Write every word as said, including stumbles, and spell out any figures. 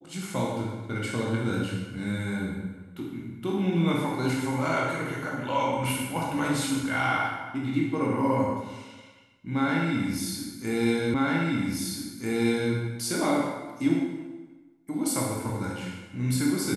De falta, para te falar a verdade. É, to- todo mundo na faculdade fala, ah, eu quero que acabe logo, não suporto mais esse lugar, piriri pororó. Mas, é, mas, é, sei lá, eu, eu gostava da faculdade. Não sei você.